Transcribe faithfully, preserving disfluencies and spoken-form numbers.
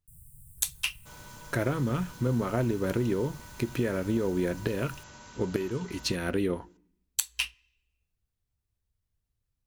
Karama me mwaka alip aryo ki pyera aryo wiye adek obedo i ceng aryo.